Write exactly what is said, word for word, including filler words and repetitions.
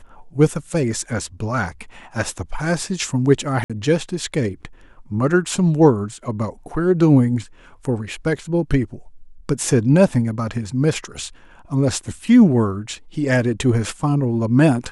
with a face as black as the passage from which I had just escaped, muttered some words about queer doings for respectable people, but said nothing about his mistress, unless the few words he added to his final lament